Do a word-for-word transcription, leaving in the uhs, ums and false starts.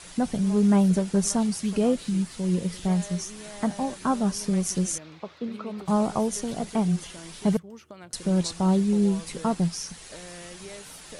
Nothing remains of the sums you gave me for your expenses, and all other sources of income are also at end, having been transferred by you to others.